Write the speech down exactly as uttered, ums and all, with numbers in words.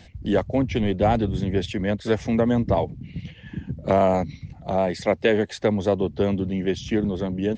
e a continuidade dos investimentos é fundamental. A, a estratégia que estamos adotando de investir nos ambientes